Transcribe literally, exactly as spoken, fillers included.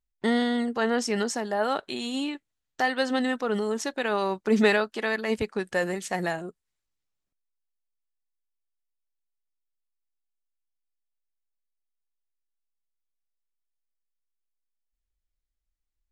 Mm, bueno, sí, uno salado y tal vez me anime por uno dulce, pero primero quiero ver la dificultad del salado.